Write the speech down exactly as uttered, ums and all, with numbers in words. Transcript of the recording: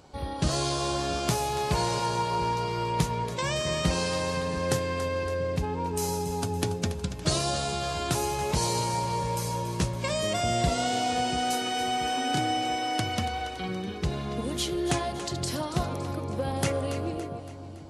Would you like to talk about it?